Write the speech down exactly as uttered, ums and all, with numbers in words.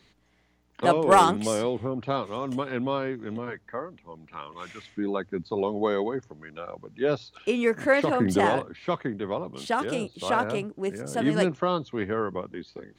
The oh, Bronx. In my old hometown. Oh, in, my, in my in my current hometown, I just feel like it's a long way away from me now. But yes, in your current shocking hometown, devel- shocking development. Shocking, yes, shocking with yeah. something Even like. Even in France, we hear about these things.